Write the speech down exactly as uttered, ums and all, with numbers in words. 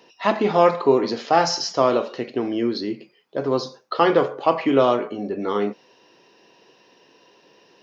Happy hardcore is a fast style of techno music that was kind of popular in the nineties.